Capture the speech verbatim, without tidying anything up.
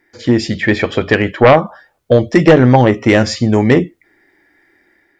situés sur ce territoire ont également été ainsi nommés